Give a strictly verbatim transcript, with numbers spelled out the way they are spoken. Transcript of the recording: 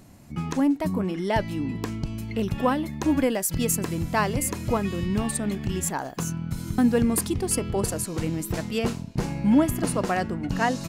Cuenta con el labium, el cual cubre las piezas dentales cuando no son utilizadas. Cuando el mosquito se posa sobre nuestra piel, muestra su aparato bucal